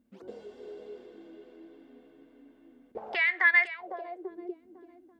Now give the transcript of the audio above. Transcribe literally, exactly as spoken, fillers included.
cantt थाना